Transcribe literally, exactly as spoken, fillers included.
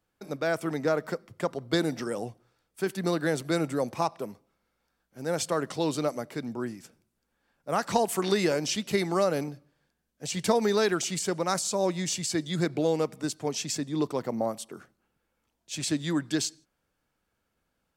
in the bathroom and got a couple Benadryl, fifty milligrams of Benadryl, and popped them. And then I started closing up and I couldn't breathe. And I called for Leah, and she came running. And she told me later, she said, when I saw you, she said, you had blown up at this point. She said, you look like a monster. She said, you were dis-